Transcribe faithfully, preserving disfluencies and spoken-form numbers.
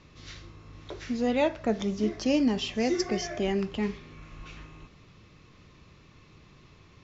зарядка для детей на шведской стенке